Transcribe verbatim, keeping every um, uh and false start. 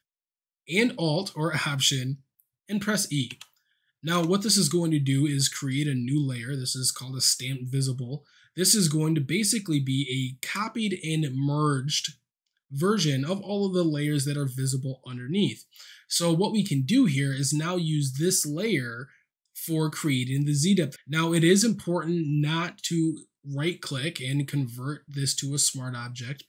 and Alt or Option and press E. Now what this is going to do is create a new layer. This is called a stamped visible. This is going to basically be a copied and merged version of all of the layers that are visible underneath. So what we can do here is now use this layer for creating the Z-depth. Now it is important not to right click and convert this to a smart object,